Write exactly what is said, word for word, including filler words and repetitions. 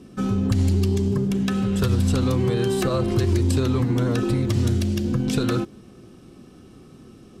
चलो चलो मेरे साथ लेके चलो मैं अतीत में, चलो